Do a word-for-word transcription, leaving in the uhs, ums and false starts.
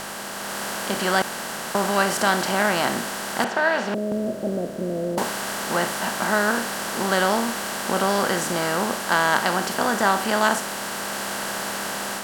if you like full-voiced Ontarian. As far as with her, little, little is new. Uh, I went to Philadelphia last